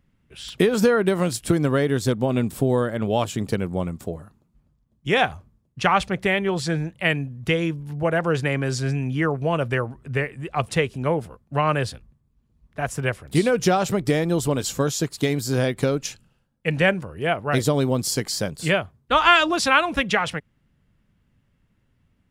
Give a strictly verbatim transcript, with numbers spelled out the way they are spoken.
Is there a difference between the Raiders at one and four and Washington at one and four? Yeah. Josh McDaniels and, and Dave, whatever his name is, is in year one of their, their of taking over. Ron isn't. That's the difference. Do you know Josh McDaniels won his first six games as a head coach? In Denver, yeah, right. He's only won six since. Yeah. No, uh, listen, I don't think Josh McDaniels